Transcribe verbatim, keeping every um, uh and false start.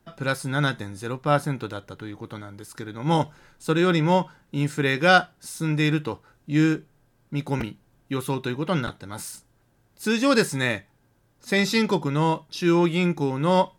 プラス ななてんゼロパーセント だったということなんですけれども、それよりもインフレが進んでいるという見込み、予想ということになっています。通常ですね、先進国の中央銀行の